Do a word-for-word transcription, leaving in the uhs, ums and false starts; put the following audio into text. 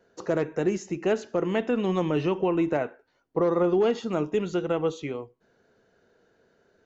Les característiques permeten una major qualitat, però redueixen el temps de gravació.